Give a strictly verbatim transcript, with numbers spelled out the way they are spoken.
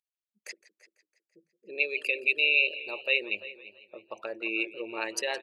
Ini weekend gini ngapain nih? Apakah di rumah aja